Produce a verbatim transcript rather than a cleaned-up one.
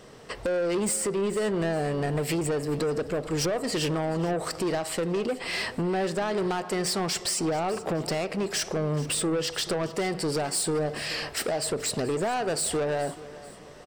uh, inserida na, na, na vida do, do, da própria jovem, ou seja, não, não o retira à família, mas dá-lhe uma atenção especial com técnicos, com pessoas que estão atentos à sua, à sua personalidade, à sua